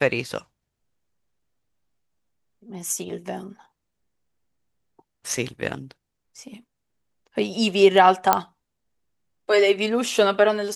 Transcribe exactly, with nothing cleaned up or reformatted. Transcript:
riso. È Sylveon. Sylveon. Sì. Poi Eevee in realtà. Poi l'Evolution però nello